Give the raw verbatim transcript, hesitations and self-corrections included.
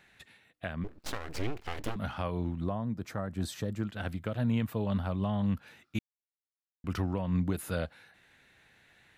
um, surgery. I don't know how long the charge is scheduled. Have you got any info on how long it's able to run with uh,